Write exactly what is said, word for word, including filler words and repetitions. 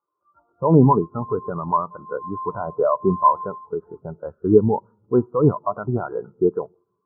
总理莫里森会见了墨尔本的医护代表，并保证会实现在十月末为所有澳大利亚人接种